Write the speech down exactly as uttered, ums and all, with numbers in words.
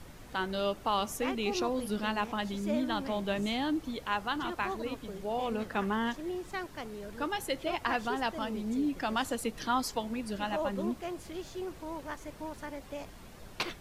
t'en as passé des choses durant la pandémie dans ton domaine, puis avant d'en parler, puis de voir là, comment comment c'était avant la pandémie, comment ça s'est transformé durant la pandémie.